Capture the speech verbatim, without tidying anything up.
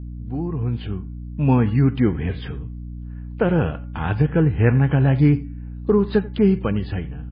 Bore हुन्छु म YouTube हेर्छु, तर आजकल हेर्नका लागि रोचक केही पनि छैन।